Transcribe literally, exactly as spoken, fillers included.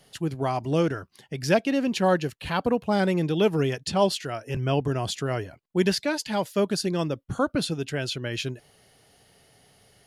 with Rob Loader, executive in charge of capital planning and delivery at Telstra in Melbourne, Australia. We discussed how focusing on the purpose of the transformation